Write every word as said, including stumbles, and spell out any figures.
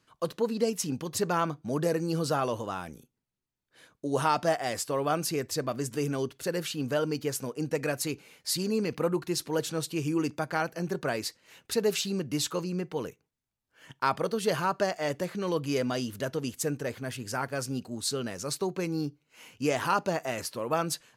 odpovídajícím potřebám moderního zálohování. U H P E StoreOne je třeba vyzdvihnout především velmi těsnou integraci s jinými produkty společnosti Hewlett Packard Enterprise, především diskovými poli. A protože H P E technologie mají v datových centrech našich zákazníků silné zastoupení, je H P E StoreOne